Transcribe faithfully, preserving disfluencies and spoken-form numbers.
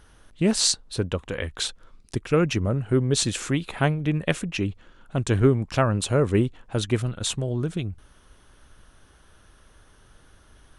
"Yes," said Doctor X, "the clergyman whom Missus Freak hanged in effigy, and to whom Clarence Hervey has given a small living."